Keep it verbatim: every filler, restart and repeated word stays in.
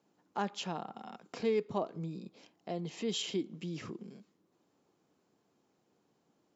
Acar, Clay Pot Mee and Fish Head Bee Hoon